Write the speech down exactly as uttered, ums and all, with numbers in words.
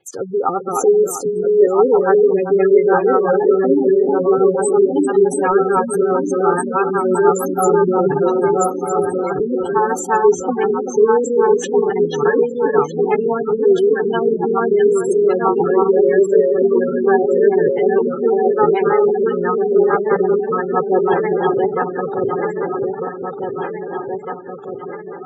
of the offices to fulfill or have the regular regarding of the regular and the sound process in the past has been maximized and charged for anyone who is not on the list of the regulars and the